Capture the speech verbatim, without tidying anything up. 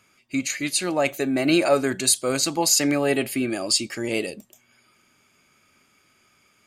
He treats her like the many other disposable simulated females he created.